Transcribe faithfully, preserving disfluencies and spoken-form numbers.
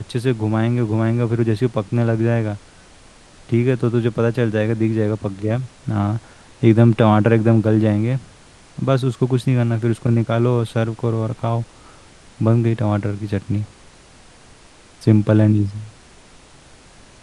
अच्छे से घुमाएंगे घुमाएंगे, फिर जैसे ही पकने लग जाएगा, ठीक है, तो तुझे पता चल जाएगा, दिख जाएगा पक गया। हाँ, एकदम टमाटर एकदम गल जाएंगे, बस उसको कुछ नहीं करना, फिर उसको निकालो, सर्व करो और खाओ। बन गई टमाटर की चटनी, सिंपल एंड ईजी।